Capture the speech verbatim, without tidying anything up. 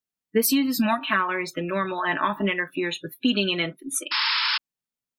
This uses more calories than normal and often interferes with feeding in infancy.